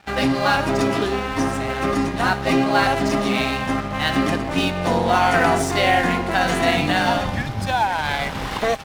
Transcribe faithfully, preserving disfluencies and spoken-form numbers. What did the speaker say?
Nothing left to lose and nothing left to gain, and the people are all staring cause they know